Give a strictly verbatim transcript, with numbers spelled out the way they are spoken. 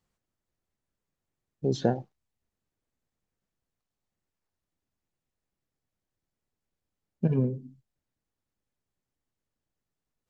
Thì sao? Ừ.